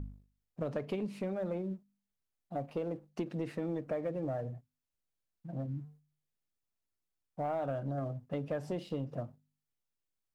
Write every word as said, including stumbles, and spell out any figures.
Pronto, aquele filme ali, aquele tipo de filme me pega demais, né? Hum, Cara, não, tem que assistir então.